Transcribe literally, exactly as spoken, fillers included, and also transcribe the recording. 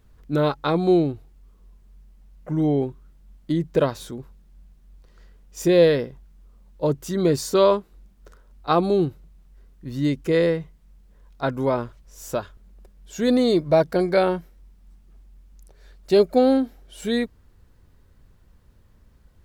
na amu klo itrasu se otime so amu vieke adua sa suini bakanga cengkung sui